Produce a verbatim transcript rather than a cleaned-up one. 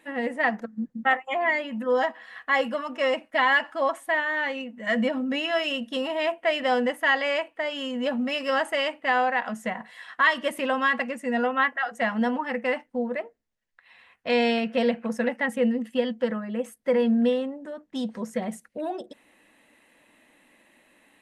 Exacto, pareja y tú ahí como que ves cada cosa y ah, Dios mío, ¿y quién es esta? ¿Y de dónde sale esta? Y Dios mío, ¿qué va a hacer este ahora? O sea, ay, que si lo mata, que si no lo mata, o sea, una mujer que descubre eh, que el esposo le está haciendo infiel, pero él es tremendo tipo, o sea, es un